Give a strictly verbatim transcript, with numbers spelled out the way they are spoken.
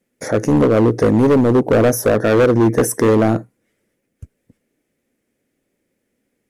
Jakingo balute nire moduko arazoak ager litezkeela...